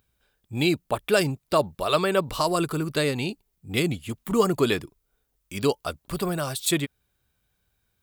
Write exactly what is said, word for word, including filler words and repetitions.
నీ పట్ల ఇంత బలమైన భావాలు కలుగుతాయని నేను ఎప్పుడూ అనుకోలేదు. ఇదో అద్భుతమైన ఆశ్చర్యం.